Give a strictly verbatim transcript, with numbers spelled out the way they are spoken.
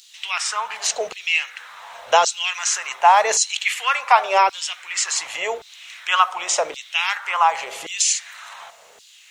situação de descumprimento das normas sanitárias e que foram encaminhadas à Polícia Civil, pela Polícia Militar, pela A G F I S,